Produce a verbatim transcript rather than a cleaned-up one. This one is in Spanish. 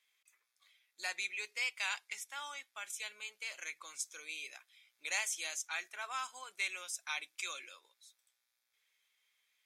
La biblioteca está hoy parcialmente reconstruida, gracias al trabajo de los arqueólogos.